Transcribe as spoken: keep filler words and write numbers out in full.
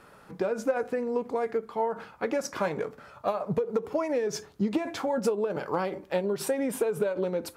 Does that thing look like a car? I guess kind of. Uh, but the point is, you get towards a limit, right? And Mercedes says that limit's